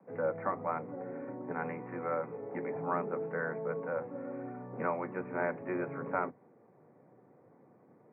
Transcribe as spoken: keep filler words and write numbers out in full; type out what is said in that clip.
uh, trunk line, and I need to uh, give me some runs upstairs. But, uh, you know, we're just going to have to do this for time.